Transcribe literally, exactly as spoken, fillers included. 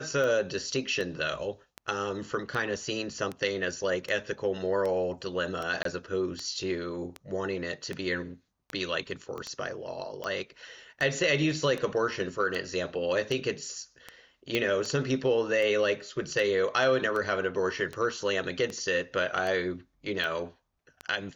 There's a distinction, though, um, from kind of seeing something as like ethical, moral dilemma as opposed to wanting it to be in, be like enforced by law. Like, I'd say I'd use like abortion for an example. I think it's, you know, some people they like would say, I would never have an abortion. Personally, I'm against it, but I, you know, I'm